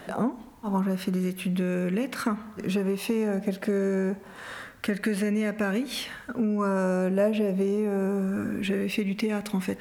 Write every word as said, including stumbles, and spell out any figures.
un. Avant, j'avais fait des études de lettres. J'avais fait quelques, quelques années à Paris, où euh, là, j'avais, euh, j'avais fait du théâtre, en fait.